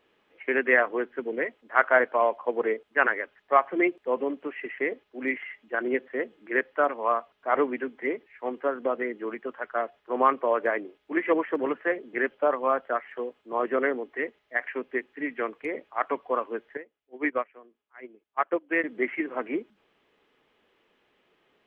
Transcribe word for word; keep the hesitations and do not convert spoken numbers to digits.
ছেড়ে দেওয়া হয়েছে বলে ঢাকায় পাওয়া খবরে জানা গেছে। প্রাথমিক তদন্ত শেষে পুলিশ জানিয়েছে গ্রেপ্তার হওয়া কারো বিরুদ্ধে সন্ত্রাসবাদে জড়িত থাকার প্রমাণ পাওয়া যায়নি। পুলিশ অবশ্য বলেছে গ্রেপ্তার হওয়া চারশো নয় জনের মধ্যে একশো তেত্রিশ জনকে আটক করা হয়েছে অভিবাসন আইনে। আটকদের বেশিরভাগই